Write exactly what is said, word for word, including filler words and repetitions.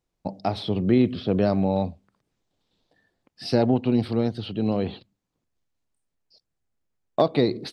assorbito, se abbiamo, se ha avuto un'influenza su di noi. Ok,